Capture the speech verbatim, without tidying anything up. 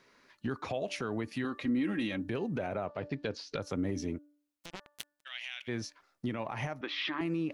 your culture with your community and build that up. I think that's that's amazing. I have is, you know, I have the shiny